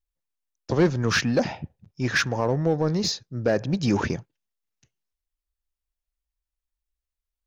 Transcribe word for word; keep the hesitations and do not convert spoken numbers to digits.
Ṭṭbib n ucelleḥ yekcem ɣer umuḍin-is mbeɛd mi d-yuki.